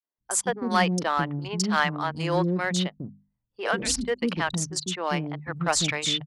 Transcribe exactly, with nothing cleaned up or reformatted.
A sudden light dawned meantime on the old merchant. He understood the Countess's joy and her prostration.